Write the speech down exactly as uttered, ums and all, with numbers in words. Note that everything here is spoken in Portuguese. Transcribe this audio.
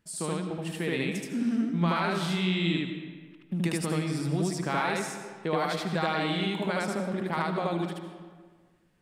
um pouco diferentes, uhum. mas de em questões musicais, eu acho que daí começa a complicar o bagulho.